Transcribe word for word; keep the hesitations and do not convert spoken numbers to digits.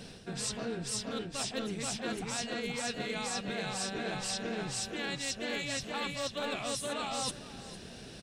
من طحت هشت علي ثيابه، يعني ديت حفظ العصاب